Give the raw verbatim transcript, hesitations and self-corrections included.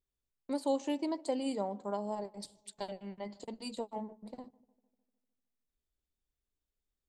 मैं सोच रही थी मैं चली जाऊं, थोड़ा सा रेस्ट करने चली जाऊं क्या।